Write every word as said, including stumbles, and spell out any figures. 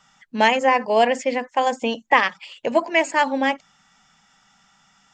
Mas agora você já fala assim, tá, eu vou começar a arrumar